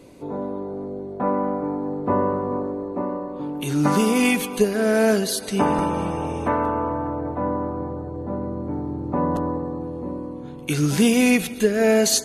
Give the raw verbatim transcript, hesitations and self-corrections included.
You leave the steep, you leave the